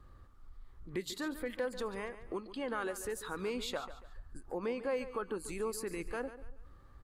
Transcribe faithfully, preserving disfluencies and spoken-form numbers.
digital filters जो हैं उनकी एनालिसिस हमेशा ओमेगा इक्वल टू जीरो से लेकर